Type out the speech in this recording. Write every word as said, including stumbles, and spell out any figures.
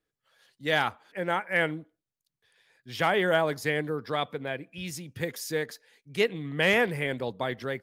Yeah, and I, and Jair Alexander dropping that easy pick six, getting manhandled by Drake